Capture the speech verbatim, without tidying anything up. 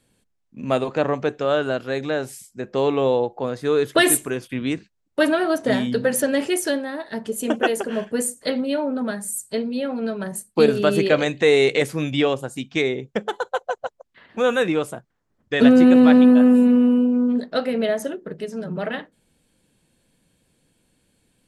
Madoka rompe todas las reglas de todo lo conocido, escrito y Pues, por escribir. pues no me gusta. Tu Y personaje suena a que siempre es como, pues el mío uno más, el mío uno más. pues Y básicamente es un dios, así que, bueno, una diosa de las chicas mágicas. mm, ok, mira, solo porque es una morra,